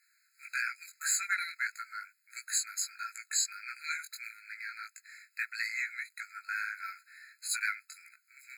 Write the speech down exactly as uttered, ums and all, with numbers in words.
Och det är också vill arbeta med vuxna som är vuxna. Man har utmaningen att det blir mycket av en lärar, studenten